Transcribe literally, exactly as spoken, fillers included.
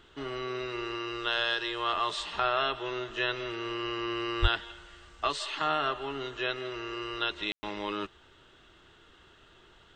النار وأصحاب الجنة أصحاب الجنة هم